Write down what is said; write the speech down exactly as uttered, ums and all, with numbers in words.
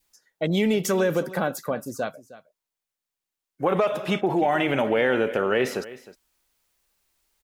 and you need to live with the consequences of it. What about the people who aren't even aware that they're racist?